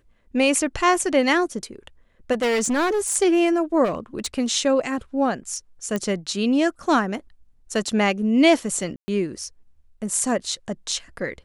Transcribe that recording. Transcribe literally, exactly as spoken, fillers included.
may surpass it in altitude, but there is not a city in the world which can show at once such a genial climate, such magnificent views, and such a checkered